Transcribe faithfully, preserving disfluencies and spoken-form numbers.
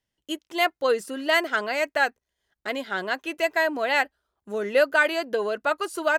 इतले पयसुल्ल्यान हांगां येतात आनी हांगां कितें काय म्हळ्यार व्हडल्यो गाडयो दवरपाकूच सुवात